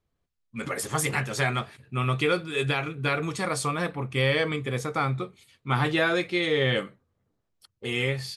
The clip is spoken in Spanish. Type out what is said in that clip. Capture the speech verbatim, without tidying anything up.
Me parece fascinante, o sea, no, no, no quiero dar, dar muchas razones de por qué me interesa tanto, más allá de que es